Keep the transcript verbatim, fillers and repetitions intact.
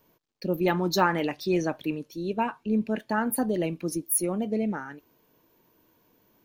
Troviamo già nella Chiesa primitiva l'importanza della imposizione delle mani.